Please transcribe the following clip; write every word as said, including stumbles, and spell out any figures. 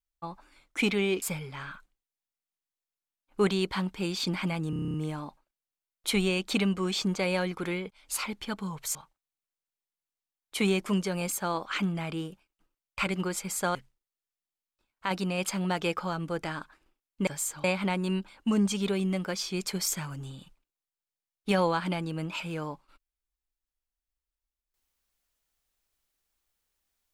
귀를 셀라. 우리 방패이신 하나님이여, 주의 기름 부으신 자의 얼굴을 살펴보옵소서. 주의 궁정에서 한 날이 다른 곳에서 악인의 장막의 거함보다 내 하나님 문지기로 있는 것이 좋사오니, 여호와 하나님은 해요